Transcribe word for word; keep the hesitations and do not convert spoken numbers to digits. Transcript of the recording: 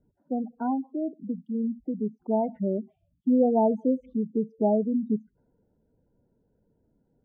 When Arthur begins to describe her, he realizes he's describing his